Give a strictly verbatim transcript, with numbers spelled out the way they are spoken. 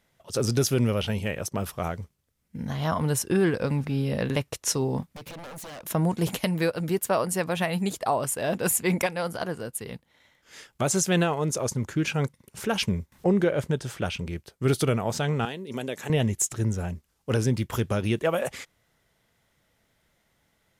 aus? Also das würden wir wahrscheinlich ja erstmal fragen. Naja, um das Öl irgendwie leckt so. Wir kennen uns ja, vermutlich kennen wir, wir zwar uns ja wahrscheinlich nicht aus, ja? Deswegen kann er uns alles erzählen. Was ist, wenn er uns aus einem Kühlschrank Flaschen, ungeöffnete Flaschen gibt? Würdest du dann auch sagen, nein? Ich meine, da kann ja nichts drin sein. Oder sind die präpariert? Ja, aber